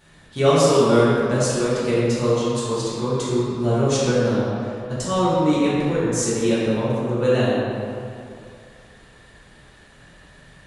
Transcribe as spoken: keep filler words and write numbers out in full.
He also learned the best way to get intelligence was to go to La Roche-Bernard, a tolerably important city at the mouth of the Vilaine.